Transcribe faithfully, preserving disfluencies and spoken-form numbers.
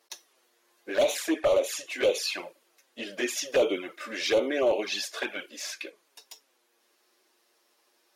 Lassé par la situation, il décida de ne plus jamais enregistrer de disques.